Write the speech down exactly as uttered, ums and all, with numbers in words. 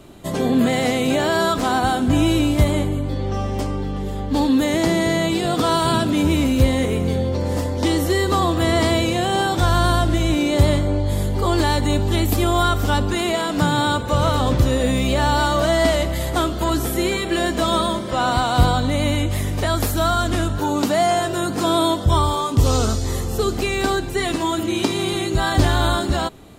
Mon meilleur ami, mon meilleur ami, Jésus mon meilleur ami. Quand la dépression a frappé à ma porte, Yahweh, impossible d'en parler, personne ne pouvait me comprendre. Ce qui a témoigné.